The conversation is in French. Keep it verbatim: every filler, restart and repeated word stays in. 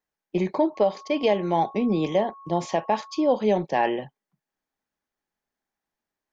Il comporte également une île dans sa partie orientale.